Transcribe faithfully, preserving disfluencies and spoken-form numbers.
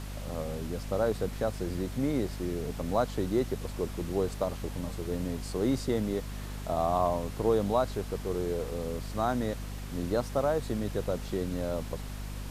Я стараюсь общаться с детьми, если это младшие дети, поскольку двое старших у нас уже имеют свои семьи, а трое младших, которые с нами, я стараюсь иметь это общение.